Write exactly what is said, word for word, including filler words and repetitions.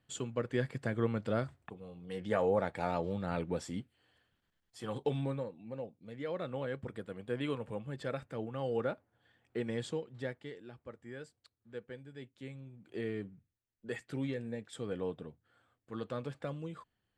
Son partidas que están cronometradas como media hora cada una, algo así. Si no, o bueno, bueno, media hora no, ¿eh? Porque también te digo, nos podemos echar hasta una hora en eso, ya que las partidas depende de quién eh, destruye el nexo del otro. Por lo tanto, está muy